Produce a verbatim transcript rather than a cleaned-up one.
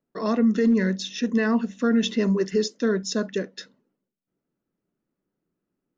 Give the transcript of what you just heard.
Her autumn vineyards should now have furnished him with his third subject.